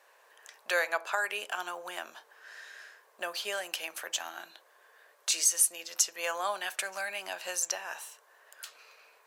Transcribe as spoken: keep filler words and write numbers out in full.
during a party on a whim. No healing came for John. Jesus needed to be alone after learning of his death.